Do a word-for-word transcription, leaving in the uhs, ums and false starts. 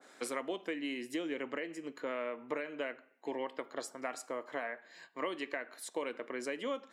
разработали, сделали ребрендинг бренда курортов Краснодарского края. Вроде как скоро это произойдет.